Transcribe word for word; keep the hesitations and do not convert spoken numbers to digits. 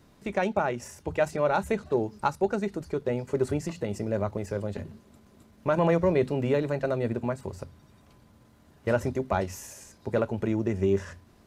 ficar em paz, porque a senhora acertou. As poucas virtudes que eu tenho foi da sua insistência em me levar a conhecer o Evangelho. Mas, mamãe, eu prometo, um dia ele vai entrar na minha vida com mais força. E ela sentiu paz, porque ela cumpriu o dever